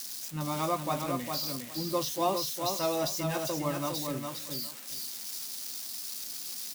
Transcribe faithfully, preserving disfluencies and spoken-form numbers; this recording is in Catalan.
navegava quatre més, un dels quals estava destinat a guardar els ferits.